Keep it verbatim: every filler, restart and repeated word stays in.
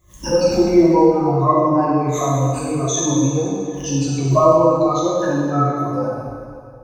Tres podien veure un got d'aigua i fang que feia la seva vida sense trobar alguna cosa que li va recordar.